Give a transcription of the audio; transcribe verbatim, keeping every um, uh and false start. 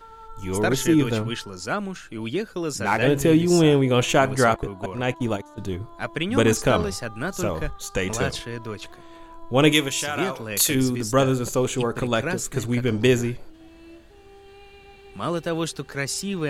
You'll Старшая дочь them. вышла замуж и уехала за дальние леса. Not gonna tell you when we gonna shock drop it like Nike likes to do. А при нем осталась одна только младшая дочка. Want to give a shout out to the Brothers in Social Work Collective because we've been busy. Мало того, что красивая